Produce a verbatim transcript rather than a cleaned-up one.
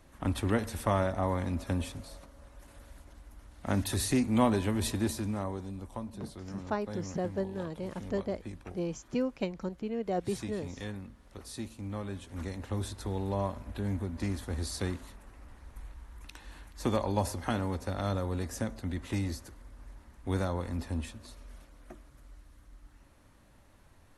and to rectify our intentions. And to seek knowledge, obviously this is now within the context of five to seven, uh, then after that they still can continue their business. Seeking in, but seeking knowledge and getting closer to Allah, doing good deeds for His sake, so that Allah subhanahu wa ta'ala will accept and be pleased with our intentions.